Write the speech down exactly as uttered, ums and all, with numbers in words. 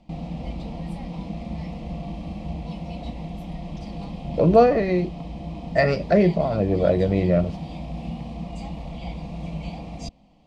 والله يعني أي طعم بيبقى جميل يعني.